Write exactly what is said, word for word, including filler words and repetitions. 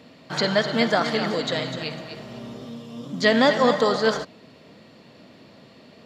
जन्नत में दाखिल हो जाएंगे। जन्नत और दोज़ख